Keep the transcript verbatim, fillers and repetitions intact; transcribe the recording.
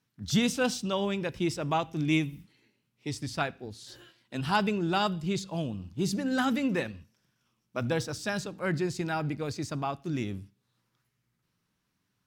Jesus, knowing that He's about to leave His disciples, and having loved His own, He's been loving them. But there's a sense of urgency now because He's about to leave.